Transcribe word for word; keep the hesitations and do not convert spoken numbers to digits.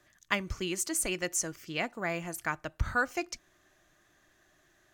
I'm pleased to say that Sophia Gray has got the perfect